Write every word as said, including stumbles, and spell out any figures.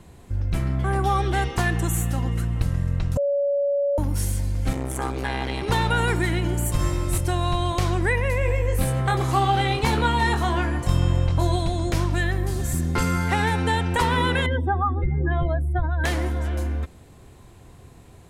I want the time to stop. So many memories, stories I'm holding in my heart always, and the time is on our side.